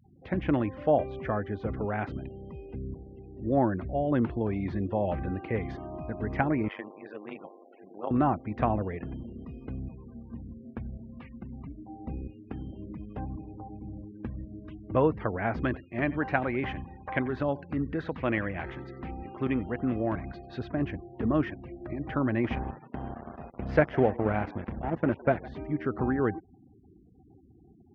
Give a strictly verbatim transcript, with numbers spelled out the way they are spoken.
intentionally false charges of harassment. Warn all employees involved in the case that retaliation is illegal and will not be tolerated. Both harassment and retaliation can result in disciplinary actions, including written warnings, suspension, demotion, and termination. Sexual harassment often affects future career advancement.